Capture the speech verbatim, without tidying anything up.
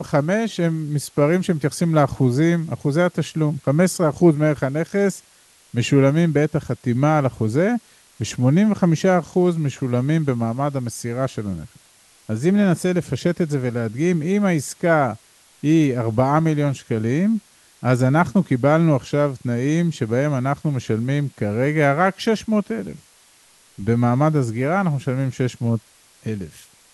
חמש הם מספרים שמתייחסים לאחוזים, אחוזי התשלום. חמישה עשר אחוז מערך הנכס משולמים בעת החתימה על החוזה, ו-שמונים וחמישה אחוז משולמים במעמד המסירה של הנכס. אז אם ננסה לפשט את זה ולהדגים, אם העסקה היא ארבעה מיליון שקלים, אז אנחנו קיבלנו עכשיו תנאים שבהם אנחנו משלמים כרגע רק שש מאות אלף. במעמד הסגירה אנחנו משלמים שש מאות אלף.